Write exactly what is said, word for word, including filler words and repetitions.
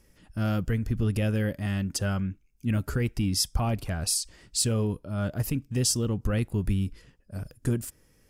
uh, bring people together and, um, you know, create these podcasts. So uh, I think this little break will be uh, good